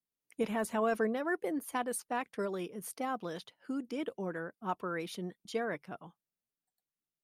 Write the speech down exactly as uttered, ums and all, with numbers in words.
It has however never been satisfactorily established who did order Operation Jericho.